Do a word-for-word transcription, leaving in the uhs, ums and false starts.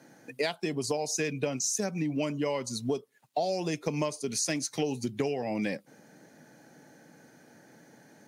after it was all said and done, seventy-one yards is what all they could muster. The Saints closed the door on that.